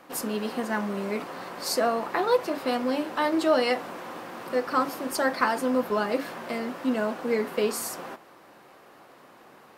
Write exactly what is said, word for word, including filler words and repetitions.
It's me because I'm weird. So I like their family. I enjoy it. Their constant sarcasm of life and, you know, weird face